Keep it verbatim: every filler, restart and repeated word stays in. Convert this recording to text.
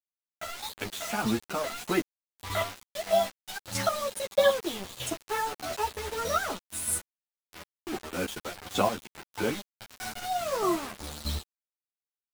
下歌wait. Told the building to tell everyone else. That's about exciting, eh?